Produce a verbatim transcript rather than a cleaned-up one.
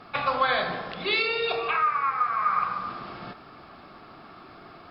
The win.